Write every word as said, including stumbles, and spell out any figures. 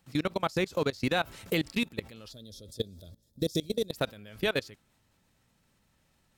de uno coma seis obesidad, el triple que en los años ochenta. De seguir en esta tendencia, de seguir